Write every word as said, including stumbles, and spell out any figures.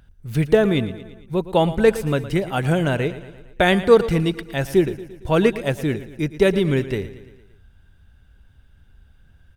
Vitamin व कॉम्प्लेक्समध्ये आढळणारे pantothenic acid, folic acid इत्यादी मिळते.